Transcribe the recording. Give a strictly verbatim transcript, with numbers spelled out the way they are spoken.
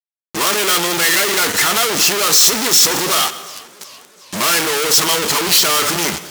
我らの願いが叶う日はすぐそこだ。前の王様を倒した悪人、